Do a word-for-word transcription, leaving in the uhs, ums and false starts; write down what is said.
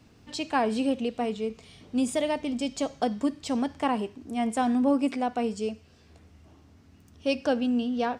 ची काळजी घेतली पाहिजे, निसर्गातील जे च अद्भुत चमत्कार आहेत यांचा अनुभव घेतला पाहिजे, हे कवींनी या